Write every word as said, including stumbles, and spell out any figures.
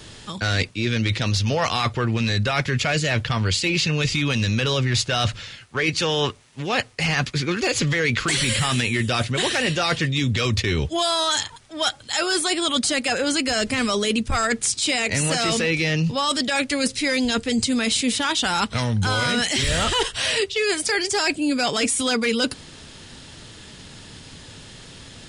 Oh. Uh, even becomes more awkward when the doctor tries to have conversation with you in the middle of your stuff. Rachel, what happens? That's a very creepy comment your doctor made. What kind of doctor do you go to? Well, well, it was like a little checkup. It was like a kind of a lady parts check. And what'd so, you say again? While the doctor was peering up into my shushasha, oh boy, um, yeah, she started talking about like celebrity look.